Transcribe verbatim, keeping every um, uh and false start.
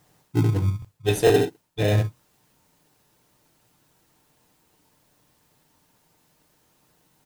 Ver se é, é,